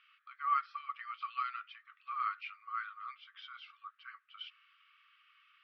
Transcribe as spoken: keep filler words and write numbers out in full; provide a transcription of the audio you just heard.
The guy thought he was a lunatic at large and made an unsuccessful attempt to...